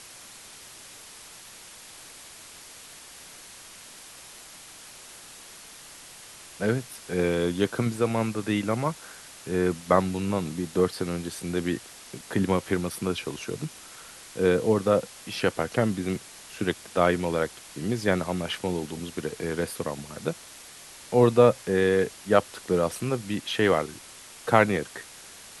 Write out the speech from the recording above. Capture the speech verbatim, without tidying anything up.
Evet, eee, yakın bir zamanda değil ama, eee, ben bundan bir dört sene öncesinde bir klima firmasında çalışıyordum. Eee, orada iş yaparken bizim sürekli daimi olarak gittiğimiz, yani anlaşmalı olduğumuz bir, eee, restoran vardı. Orada, eee, yaptıkları aslında bir şey vardı, karnıyarık.